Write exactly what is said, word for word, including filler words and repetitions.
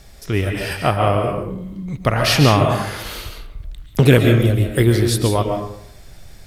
je prašná, kde by měly existovat